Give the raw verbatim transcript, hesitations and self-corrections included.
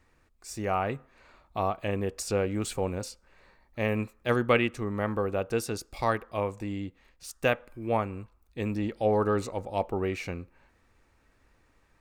C I uh, and its uh, usefulness. And everybody to remember that this is part of the step one in the orders of operation.